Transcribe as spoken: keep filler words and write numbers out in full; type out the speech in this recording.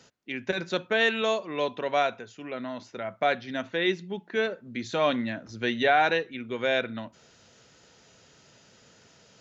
Il terzo appello lo trovate sulla nostra pagina Facebook. Bisogna svegliare il governo